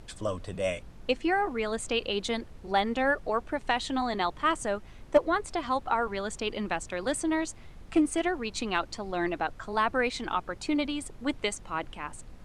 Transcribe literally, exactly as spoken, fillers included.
flow today. If you're a real estate agent, lender, or professional in El Paso that wants to help our real estate investor listeners, consider reaching out to learn about collaboration opportunities with this podcast.